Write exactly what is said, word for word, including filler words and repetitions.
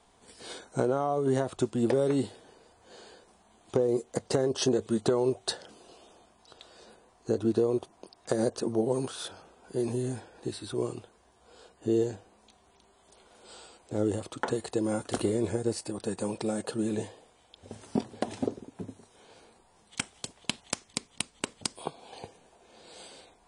And now we have to be very paying attention that we don't that we don't add worms in here. This is one here. Now we have to take them out again. That's what I don't like really.